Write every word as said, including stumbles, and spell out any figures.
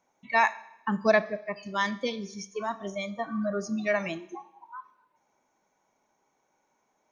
ancora più accattivante, il sistema presenta numerosi miglioramenti.